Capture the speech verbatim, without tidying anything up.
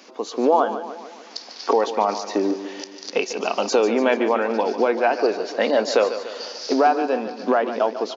plus one corresponds to A sub L. And so you might be wondering, well, what exactly is this thing? And so rather than writing L plus